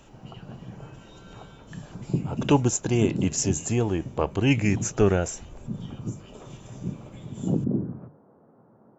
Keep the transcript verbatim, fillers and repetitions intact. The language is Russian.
А кто быстрее и все сделает, попрыгает сто раз.